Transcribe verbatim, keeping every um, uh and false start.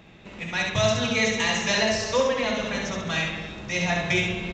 In my personal case, as well as so many other friends of mine, they have been